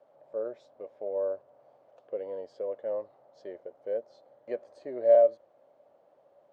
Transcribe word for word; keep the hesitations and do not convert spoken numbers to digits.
first before putting any silicone, see if it fits. Get the two halves